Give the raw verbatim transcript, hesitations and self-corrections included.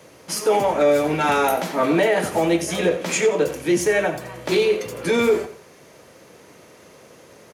Euh, on a un maire en exil kurde, Veysel, et deux